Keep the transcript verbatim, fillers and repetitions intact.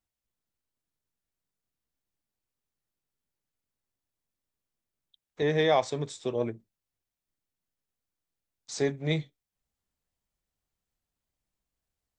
ايه هي عاصمة استراليا؟ سيدني.